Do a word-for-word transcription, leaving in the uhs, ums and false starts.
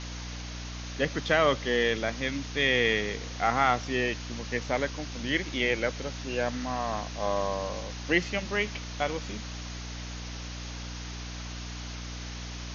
Ya he escuchado que la gente, ajá, así como que sale a confundir y el otro se llama ah, Prison Break, algo así.